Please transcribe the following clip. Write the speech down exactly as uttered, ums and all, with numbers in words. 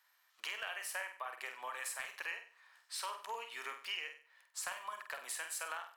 ᱜᱮᱞ ᱟᱨᱮᱥᱟᱭ ᱵᱟᱨᱜᱮᱞ ᱢᱚᱬᱮ ᱥᱟᱹᱦᱤᱛ ᱨᱮ ᱥᱚᱨᱵᱚ ᱤᱭᱩᱨᱳᱯᱤᱭᱚ ᱥᱟᱭᱢᱚᱱ ᱠᱚᱢᱤᱥᱚᱱ ᱥᱟᱞᱟᱜ